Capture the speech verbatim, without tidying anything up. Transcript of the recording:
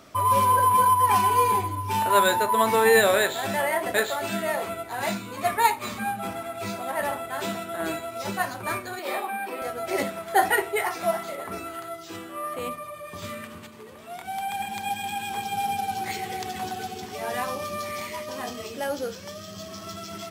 A ver, está tomando video, ¿ves? ¿Ves? A ver, interpret. Póngase la bastante. Ah. No, no tanto video. Ya lo tiene todavía. Sí. Y ahora, aplausos.